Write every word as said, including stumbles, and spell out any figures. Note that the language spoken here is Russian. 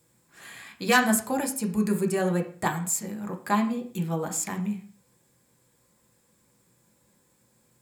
Я на скорости буду выделывать танцы руками и волосами.